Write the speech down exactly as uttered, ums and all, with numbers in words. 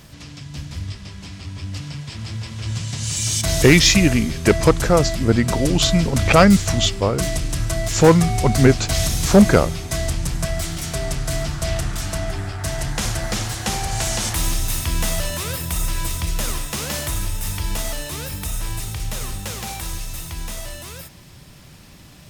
Hey Schiri, der Podcast über den großen und kleinen Fußball von und mit Funker.